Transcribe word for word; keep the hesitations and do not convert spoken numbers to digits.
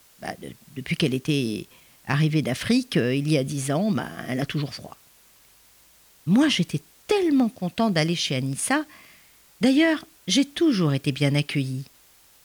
bah, de, depuis qu'elle était arrivée d'Afrique, euh, il y a dix ans, bah, elle a toujours froid. Moi, j'étais tellement contente d'aller chez Anissa. D'ailleurs, j'ai toujours été bien accueillie.